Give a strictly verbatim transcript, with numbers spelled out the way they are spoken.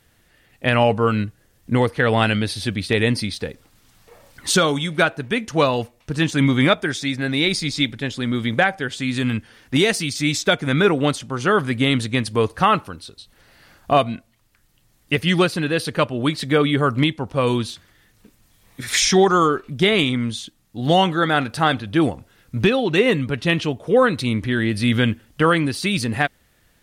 and Auburn, North Carolina, Mississippi State, N C State. So you've got the Big twelve potentially moving up their season and the A C C potentially moving back their season, and the S E C stuck in the middle wants to preserve the games against both conferences. Um, if you listened to this a couple of weeks ago, you heard me propose shorter games, longer amount of time to do them. Build in potential quarantine periods even during the season. Have